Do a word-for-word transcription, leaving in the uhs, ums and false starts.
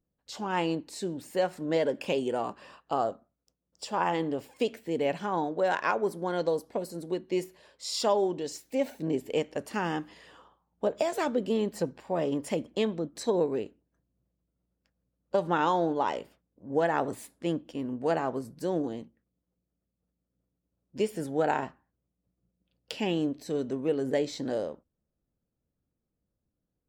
trying to self-medicate or uh, trying to fix it at home. Well, I was one of those persons with this shoulder stiffness at the time. Well, as I began to pray and take inventory of my own life, what I was thinking, what I was doing, this is what I came to the realization of.